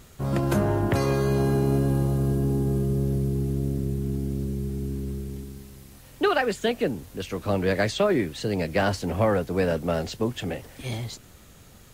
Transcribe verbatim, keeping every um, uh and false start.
You know what I was thinking, Mister O'Condriac? I saw you sitting aghast in horror at the way that man spoke to me. Yes.